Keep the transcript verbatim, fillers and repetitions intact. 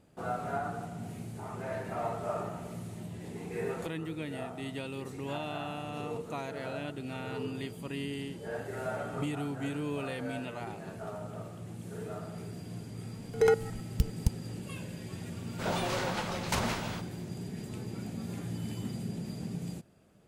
Keren juga ya di jalur dua K R L-nya dengan livery biru-biru Le Mineral.